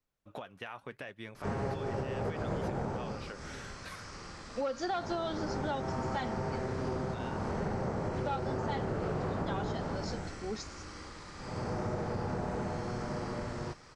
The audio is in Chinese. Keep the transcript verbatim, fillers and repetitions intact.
管家会带兵，反正做一些非常意想不到的事儿。我知道最后是是不是要屠赛里面？不知道跟赛里面就是你要选择的是屠死。